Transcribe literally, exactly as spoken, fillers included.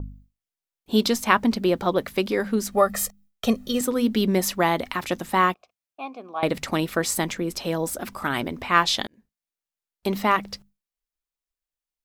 He just happened to be a public figure whose works can easily be misread after the fact and in light of twenty-first century tales of crime and passion. In fact,